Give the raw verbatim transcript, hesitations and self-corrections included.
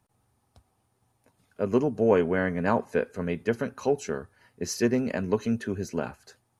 A little boy wearing an outfit from a different culture is sitting and looking to his left.